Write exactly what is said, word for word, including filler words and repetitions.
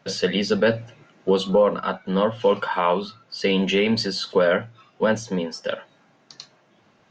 Elizabeth was born at Norfolk House, Saint James's Square, Westminster.